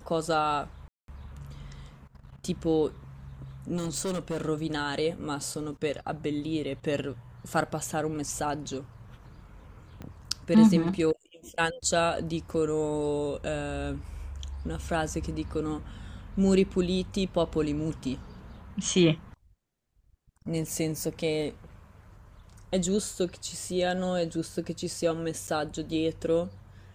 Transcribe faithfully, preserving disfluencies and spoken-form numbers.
cosa tipo non sono per rovinare, ma sono per abbellire, per far passare un messaggio. Per Mhm. esempio, in Francia dicono eh, una frase che dicono muri puliti, popoli muti, Sì, nel senso che è giusto che ci siano, è giusto che ci sia un messaggio dietro,